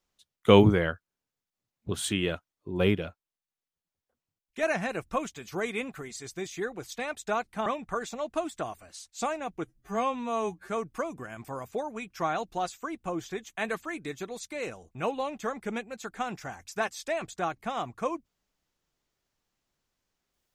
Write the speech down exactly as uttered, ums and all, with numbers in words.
go there. We'll see you later. Get ahead of postage rate increases this year with Stamps dot com, your own personal post office. Sign up with promo code PROGRAM for a four-week trial plus free postage and a free digital scale. No long-term commitments or contracts. That's Stamps dot com, code